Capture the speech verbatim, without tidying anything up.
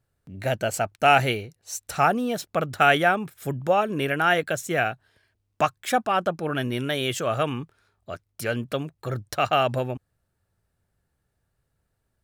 गतसप्ताहे स्थानीयस्पर्धायां फ़ुट्बाल् निर्णायकस्य पक्षपातपूर्णनिर्णयेषु अहम् अत्यन्तं क्रुद्धः अभवम्।